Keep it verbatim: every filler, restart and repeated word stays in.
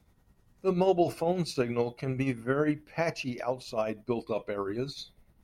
The mobile phone signal can be very patchy outside built-up areas.